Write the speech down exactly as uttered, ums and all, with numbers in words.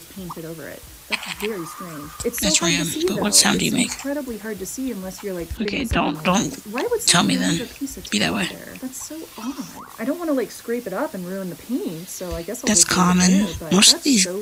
painted over it. That's very strange. It's so That's hard random, to see, but though. What sound do you make? It's incredibly hard to see unless you're like Okay, don't don't Why would tell me then. Be that way. There? That's so odd. I don't want to like scrape it up and ruin the paint, so I guess I'll That's common. There, Most of these so